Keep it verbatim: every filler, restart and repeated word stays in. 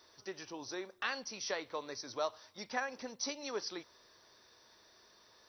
Digital zoom, anti-shake on this as well. You can continuously